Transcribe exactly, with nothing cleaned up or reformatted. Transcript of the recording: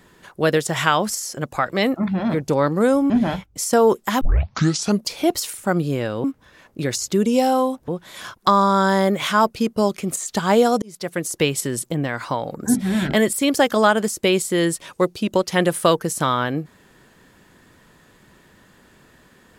whether it's a house, an apartment, mm-hmm. your dorm room. Mm-hmm. So I have some tips from you, your studio, on how people can style these different spaces in their homes. Mm-hmm. And it seems like a lot of the spaces where people tend to focus on